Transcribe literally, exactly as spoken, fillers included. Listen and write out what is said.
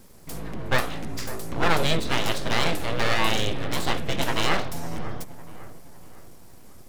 But one of the games played yesterday, and I guess I figured it out.